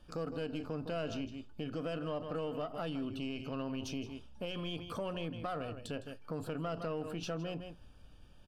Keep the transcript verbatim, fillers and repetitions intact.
Record di contagi, il governo approva aiuti economici. Amy Coney Barrett, confermata ufficialmente